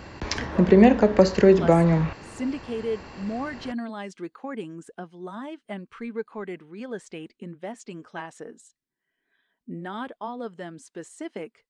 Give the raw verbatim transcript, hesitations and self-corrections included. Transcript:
Например, как построить Plus, баню. syndicated more generalized recordings of live and pre-recorded real estate investing classes. Not all of them specific